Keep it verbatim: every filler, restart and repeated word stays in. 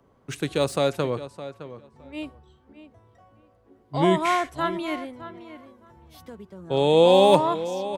Kuştaki asalete bak. Mi. Oha tam yerin. Oh.